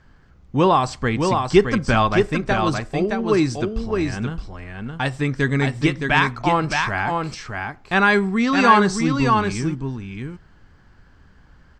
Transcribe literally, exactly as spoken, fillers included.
Will Ospreay Will to Ospreay get the belt. Get I think that belt. was I think always, that was the, always plan. the plan. I think they're going to get back, get on, back track. on track. And I really and honestly, I really believe, honestly believe